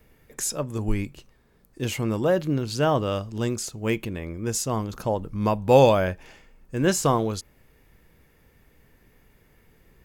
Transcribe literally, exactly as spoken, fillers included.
Of the week is from The Legend of Zelda Link's Awakening. This song is called My Boy, and this song was